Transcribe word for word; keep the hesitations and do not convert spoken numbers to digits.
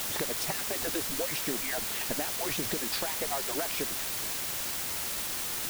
It's going to tap into this moisture here, and that moisture is going to track in our direction.